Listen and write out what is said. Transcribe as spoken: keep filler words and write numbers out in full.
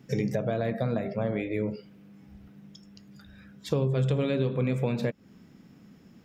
click the bell icon, like my video. So first of all guys, open your phone setting.